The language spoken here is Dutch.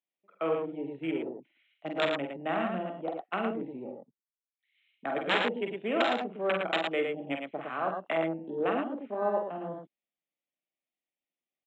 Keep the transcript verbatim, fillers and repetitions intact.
over je ziel. En dan met name je oude ziel. Nou, ik weet dat je veel uit de vorige aflevering hebt gehaald. En laat het vooral aan ons